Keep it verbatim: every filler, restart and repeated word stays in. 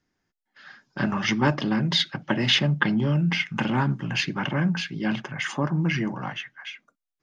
En els Badlands apareixen canyons, rambles i barrancs i altres formes geològiques.